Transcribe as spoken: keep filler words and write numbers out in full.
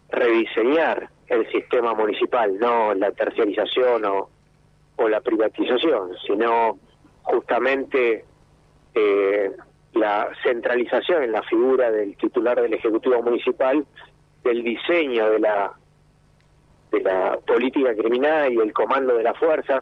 rediseñar el sistema municipal, no la terciarización o, o la privatización, sino justamente eh, la centralización en la figura del titular del Ejecutivo Municipal del diseño de la de la política criminal y el comando de la fuerza,